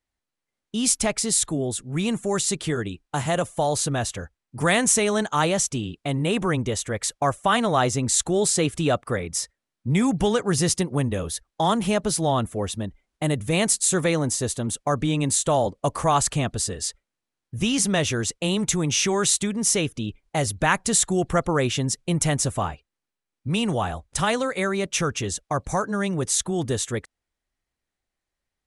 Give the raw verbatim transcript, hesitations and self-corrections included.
East Texas schools reinforce security ahead of fall semester. Grand Salem I S D and neighboring districts are finalizing school safety upgrades. New bullet-resistant windows, on-campus law enforcement, and advanced surveillance systems are being installed across campuses. These measures aim to ensure student safety as back-to-school preparations intensify. Meanwhile, Tyler area churches are partnering with school districts